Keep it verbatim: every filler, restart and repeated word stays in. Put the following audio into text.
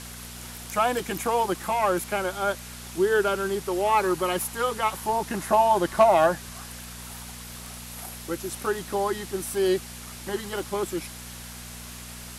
trying to control the car is kind of uh, weird underneath the water, but I still got full control of the car, which is pretty cool. You can see, maybe you can get a closer